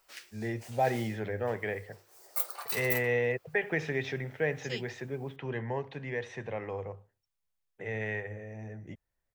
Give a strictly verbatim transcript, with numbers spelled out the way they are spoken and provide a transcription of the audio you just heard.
le varie isole, no, greche. E è per questo che c'è un'influenza di Sì, queste due culture molto diverse tra loro. E